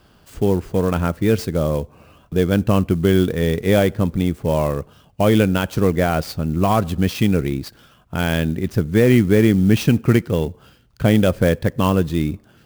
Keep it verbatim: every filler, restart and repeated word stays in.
four, four and a half years ago. They went on to build a AI company for oil and natural gas and large machineries. And it's a very, very mission critical kind of a technology